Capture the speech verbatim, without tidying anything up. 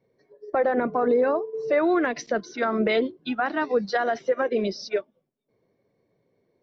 Però Napoleó féu una excepció amb ell i va rebutjar la seva dimissió.